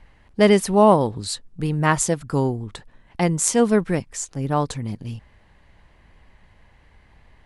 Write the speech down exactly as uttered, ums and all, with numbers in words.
Let its walls be massive gold and silver bricks laid alternately.